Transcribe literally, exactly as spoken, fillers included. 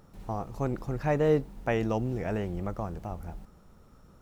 อ๋อคนคนไข้ได้ไปล้มหรืออะไรอย่างนี้มาก่อนหรือเปล่าครับ